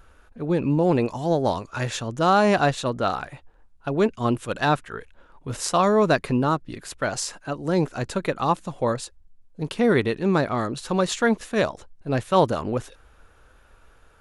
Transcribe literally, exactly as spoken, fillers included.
I went moaning all along, I shall die, I shall die. I went on foot after it, with sorrow that cannot be expressed. At length I took it off the horse, and carried it in my arms till my strength failed, and I fell down with it.